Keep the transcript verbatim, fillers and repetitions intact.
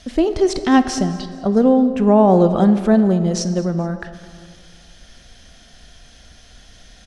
The faintest accent, a little drawl of unfriendliness in the remark.